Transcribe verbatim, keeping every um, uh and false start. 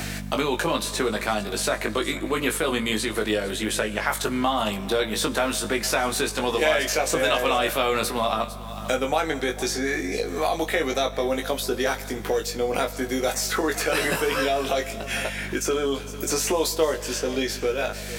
I mean, we'll come on to Two and a Kind in a second, but you, when you're filming music videos, you say you have to mime, don't you? Sometimes it's a big sound system, otherwise yeah, exactly. something yeah, off yeah, an yeah. iPhone or something like that. Uh, the miming bit is, uh, I'm okay with that, but when it comes to the acting parts, you know, when I have to do that storytelling thing, you know, like, it's a little, it's a slow start to say the least, but yeah.